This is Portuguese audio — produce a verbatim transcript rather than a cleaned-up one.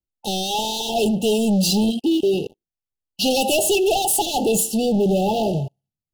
Ah, entendi. Chega até a ser engraçado esse filme, né?